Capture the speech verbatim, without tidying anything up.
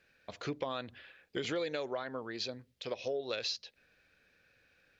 of coupon. There's really no rhyme or reason to the whole list.